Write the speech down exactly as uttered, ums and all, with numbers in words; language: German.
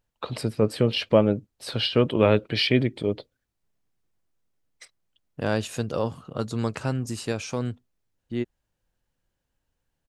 Konzentrationsspanne zerstört oder halt beschädigt wird. Ja, ich finde auch, also man kann sich ja schon